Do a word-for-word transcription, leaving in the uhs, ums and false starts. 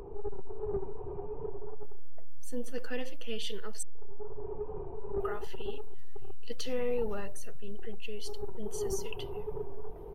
Since the codification of graphy, literary works have been produced in Sesotho.